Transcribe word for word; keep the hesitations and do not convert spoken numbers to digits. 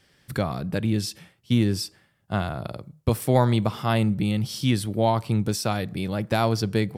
of God, that he is he is uh, before me, behind me, and he is walking beside me. Like that was a big